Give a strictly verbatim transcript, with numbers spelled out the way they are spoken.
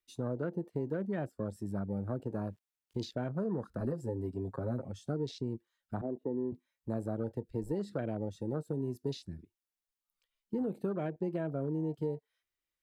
پیشنهادات تعدادی از فارسی زبان‌ها که در کشورهای مختلف زندگی می‌کنند آشنا بشیم و همچنین نظرات پزشک و روانشناس رو نیز بشنویم. یه نکته رو باید بگم و اون اینه که